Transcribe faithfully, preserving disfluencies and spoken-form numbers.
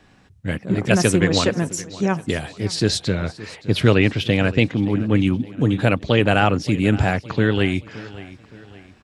Right. I think that's the other big one. Shipments. Yeah. Yeah. It's just, uh, it's really interesting. And I think when, when you, when you kind of play that out and see the impact clearly,